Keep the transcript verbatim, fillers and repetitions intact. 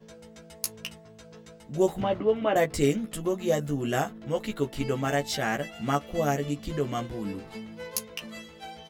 Guok maduong' marateng' tugo gi adhula mokiko kido marachar, makwar gi kido mambulu.